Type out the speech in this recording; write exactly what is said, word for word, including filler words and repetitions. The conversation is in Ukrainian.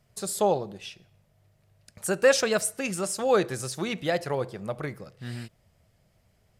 це солодощі. Це те, що я встиг засвоїти за свої п'ять років, наприклад. Mm-hmm.